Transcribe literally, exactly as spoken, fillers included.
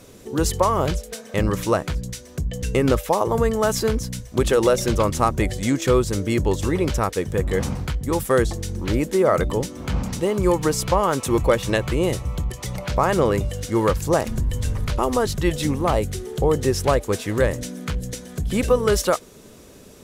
respond, and reflect. In the following lessons, which are lessons on topics you chose in Beeble's Reading Topic Picker, you'll first read the article, then you'll respond to a question at the end. Finally, you'll reflect. How much did you like or dislike what you read? Keep a list of